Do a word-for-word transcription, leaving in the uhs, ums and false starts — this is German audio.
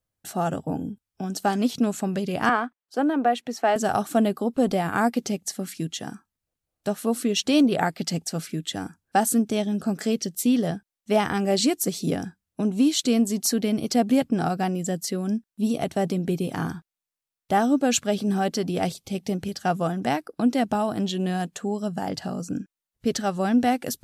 Forderungen. Und zwar nicht nur vom B D A, sondern beispielsweise auch von der Gruppe der Architects for Future. Doch wofür stehen die Architects for Future? Was sind deren konkrete Ziele? Wer engagiert sich hier? Und wie stehen sie zu den etablierten Organisationen, wie etwa dem B D A? Darüber sprechen heute die Architektin Petra Wollenberg und der Bauingenieur Tore Waldhausen. Petra Wollenberg ist